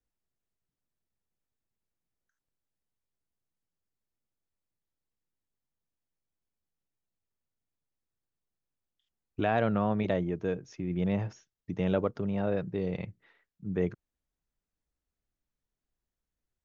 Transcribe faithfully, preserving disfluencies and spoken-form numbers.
Claro, no, mira, yo te, si vienes, si tienes la oportunidad de, de, de